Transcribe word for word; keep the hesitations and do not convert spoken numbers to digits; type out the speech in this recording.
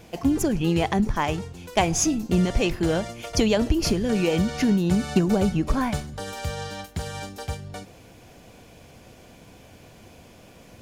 工作人员安排。感谢您的配合，九阳冰雪乐园祝您游玩愉快。